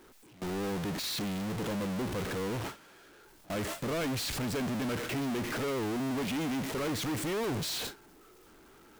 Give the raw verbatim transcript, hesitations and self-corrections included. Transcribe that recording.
Nor did see but on the Luperco I thrice presented him a kingly crown, which he did thrice refuse.